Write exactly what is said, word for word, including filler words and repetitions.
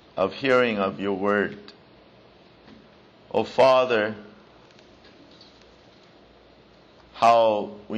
of hearing of your word. O Father, how we